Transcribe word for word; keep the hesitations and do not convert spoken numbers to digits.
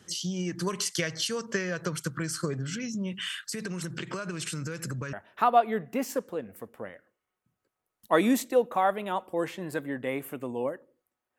и творческие отчеты о том, что происходит в жизни. Все это можно прикладывать, что называется, к большому. How about your discipline for prayer? Are you still carving out portions of your day for the Lord?